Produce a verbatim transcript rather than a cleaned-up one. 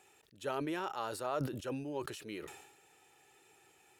جامعہ ازاد جموں و کشمیر